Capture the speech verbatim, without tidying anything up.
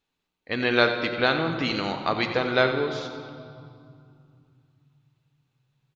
En el altiplano andino habitan lagos